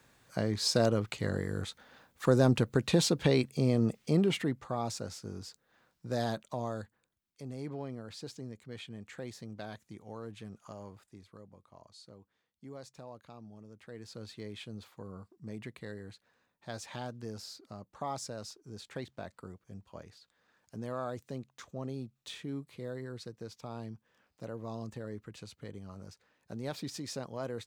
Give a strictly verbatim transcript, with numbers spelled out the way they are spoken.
a set of carriers for them to participate in industry processes that are enabling or assisting the commission in tracing back the origin of these robocalls. So U S Telecom, one of the trade associations for major carriers, has had this uh, process, this traceback group in place. And there are, I think, twenty-two carriers at this time that are voluntarily participating on this. And the F C C sent letters